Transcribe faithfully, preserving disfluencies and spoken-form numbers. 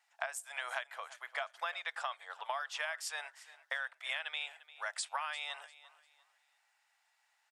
as the new head coach. We've got plenty to come here. Lamar Jackson, Eric Bieniemy, Rex Ryan.